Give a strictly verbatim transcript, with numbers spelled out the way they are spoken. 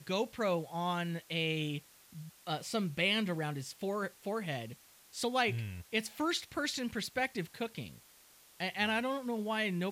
GoPro on a uh, some band around his fore- forehead. So, like, mm. it's first-person perspective cooking. And, and I don't know why no